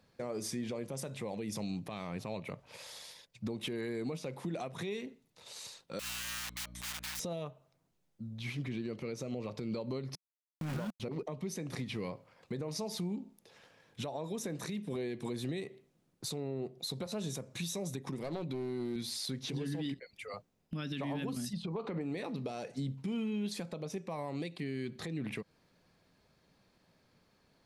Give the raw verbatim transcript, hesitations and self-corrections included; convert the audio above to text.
C'est genre une façade, tu vois. En vrai, ils s'en pas, ils s'en rendent, tu vois. Donc, euh, moi, je trouve ça cool. Après, euh, ça, du film que j'ai vu un peu récemment, genre Thunderbolt, genre, j'avoue, un peu Sentry, tu vois. Mais dans le sens où, genre, en gros, Sentry, pour, pour résumer, son, son personnage et sa puissance découlent vraiment de ce qu'il ressent lui-même, tu vois. Ouais, de genre, en gros, ouais. S'il se voit comme une merde, bah, il peut se faire tabasser par un mec euh, très nul, tu vois.